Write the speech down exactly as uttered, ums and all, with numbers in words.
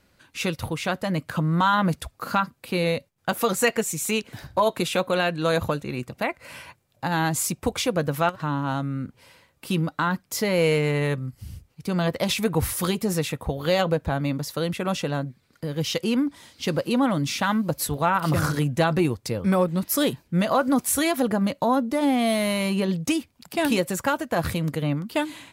של תחושת הנקמה המתוקה כאפרסק עסיסי, או כשוקולד, לא יכולתי להתאפק. הסיפוק שבדבר הכמעט, הייתי אומרת, אש וגופרית הזה, שקורה הרבה פעמים בספרים שלו, של הרשעים שבאים על עונשם בצורה כן. המחרידה ביותר. מאוד נוצרי. מאוד נוצרי, אבל גם מאוד אה, ילדי. כן. כי את הזכרת את האחים גרים. כן.